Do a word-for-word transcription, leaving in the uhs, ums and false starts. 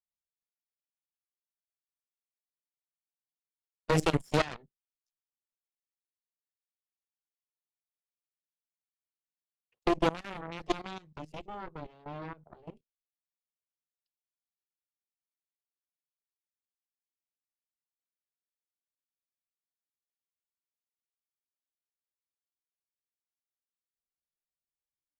esencial. Y tiene una tiene muchísimo variedad, ¿vale?